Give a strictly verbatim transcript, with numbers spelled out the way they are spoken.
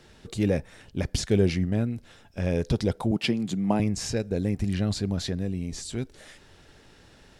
qui est la, la psychologie humaine, euh, tout le coaching du mindset, de l'intelligence émotionnelle et ainsi de suite.